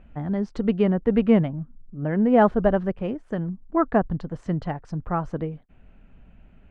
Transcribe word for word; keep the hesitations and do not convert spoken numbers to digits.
plan is to begin at the beginning, learn the alphabet of the case, and work up into the syntax and prosody.